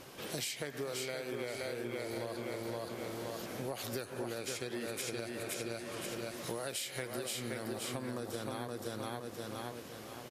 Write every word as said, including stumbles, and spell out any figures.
أشهد أن لا إله إلا الله وحده لا شريك له وأشهد أن محمدًا عبدًا